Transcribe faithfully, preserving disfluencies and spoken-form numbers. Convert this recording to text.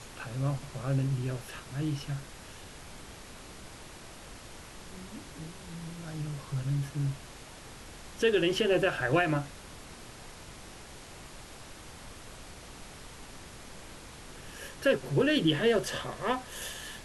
台湾华人你要查一下，那有可能是这个人现在在海外吗？在国内你还要查？